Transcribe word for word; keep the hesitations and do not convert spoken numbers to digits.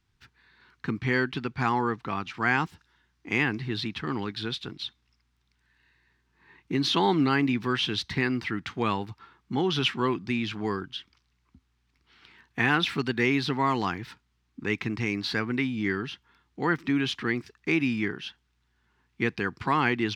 compared to the power of God's wrath and his eternal existence. In Psalm ninety, verses ten through twelve, Moses wrote these words, "As for the days of our life, they contain seventy years, or if due to strength, eighty years. Yet their pride is